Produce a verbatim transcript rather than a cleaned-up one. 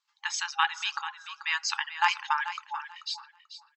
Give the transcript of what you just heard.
dass das Wadenweg mehr zu einem Leitfaden geworden ist.